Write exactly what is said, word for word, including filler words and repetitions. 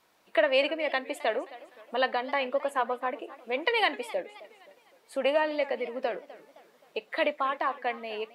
ఇక్కడ వేదిక మీద కనిపిస్తాడు, మళ్ళీ గంట ఇంకొక సభ కాడికి వెంటనే కనిపిస్తాడు, సుడిగాలి లెక్క తిరుగుతాడు, ఎక్కడి పాట అక్కడనే